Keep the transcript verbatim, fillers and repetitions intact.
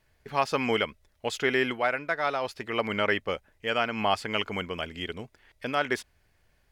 പ്രതിഭാസം മൂലം ഓസ്ട്രേലിയയിൽ വരണ്ട കാലാവസ്ഥയ്ക്കുള്ള മുന്നറിയിപ്പ് ഏതാനും മാസങ്ങൾക്ക് മുൻപ് നൽകിയിരുന്നു. എന്നാൽ ഡിസ്